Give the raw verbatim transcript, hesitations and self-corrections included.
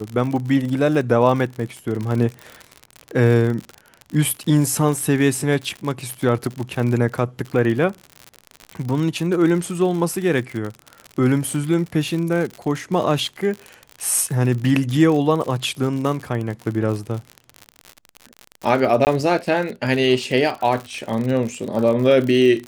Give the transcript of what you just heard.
Ben bu bilgilerle devam etmek istiyorum. Hani e, üst insan seviyesine çıkmak istiyor artık bu kendine kattıklarıyla. Bunun için de ölümsüz olması gerekiyor. Ölümsüzlüğün peşinde koşma aşkı s- hani bilgiye olan açlığından kaynaklı biraz da. Abi adam zaten hani şeye aç, anlıyor musun? Adamda bir